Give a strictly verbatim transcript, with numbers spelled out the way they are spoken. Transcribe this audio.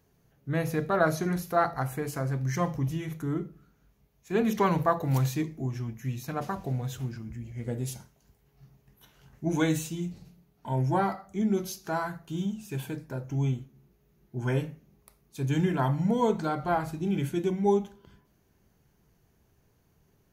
Mais ce n'est pas la seule star à faire ça. C'est genre pour dire que cette histoire n'a pas commencé aujourd'hui. Ça n'a pas commencé aujourd'hui. Regardez ça. Vous voyez ici, on voit une autre star qui s'est fait tatouer. Vous voyez? C'est devenu la mode là-bas. C'est devenu l'effet de mode.